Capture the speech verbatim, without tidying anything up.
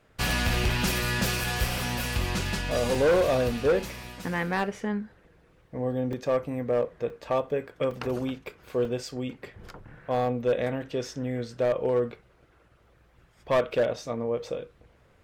Uh, hello, I am Vic. And I'm Madison. And we're going to be talking about the topic of the week for this week on the anarchist news dot org podcast on the website.